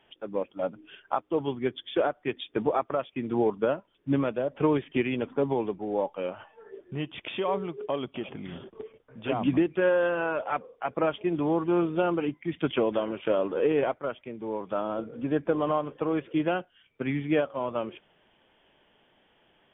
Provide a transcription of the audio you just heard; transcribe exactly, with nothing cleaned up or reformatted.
chiqishda boshladi. Avtobusga chiqishi olib ketishdi. Bu Aprashkin dvorda, nimada, Troyskiy Rinokda bo'ldi bu voqea. Necha kishi olib olib ketilgan? Где-то Aprashkin dvorda o'zidan bir ikki yuz tacha odam ushaldi. Ey, Aprashkin dvordan, где-то mana Troyskiydan bir yuzga yaqin odam